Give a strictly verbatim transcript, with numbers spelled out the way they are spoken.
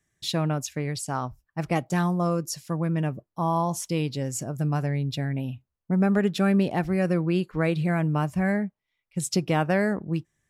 show notes for yourself. I've got downloads for women of all stages of the mothering journey. Remember to join me every other week right here on Mother, because together we